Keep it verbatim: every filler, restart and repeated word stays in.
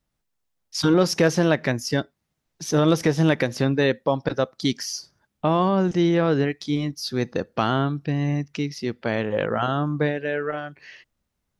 Son los que hacen la canción, son los que hacen la canción de Pump It Up Kicks. All the other kids with the pump it kicks, you better run, better run.